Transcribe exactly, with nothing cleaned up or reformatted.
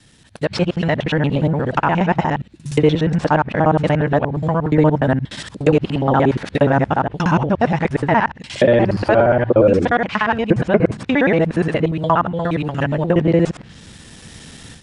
Deputy Manager in order to have divisions that are on the standard that were more real than waiting life to them. How the heck is that? And so we start having some experiences that we want more than what it is.